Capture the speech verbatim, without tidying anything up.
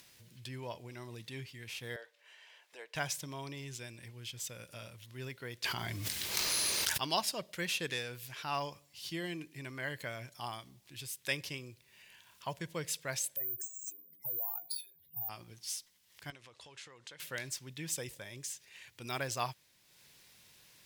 do what we normally do here, share their testimonies, and it was just a, a really great time. I'm also appreciative how here in, in America, um, just thinking how people express thanks a lot. Uh, it's kind of a cultural difference. We do say thanks, but not as often.